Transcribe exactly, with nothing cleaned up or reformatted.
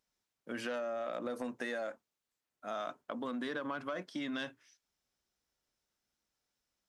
eu já levantei a, a, a bandeira, mas vai que, né?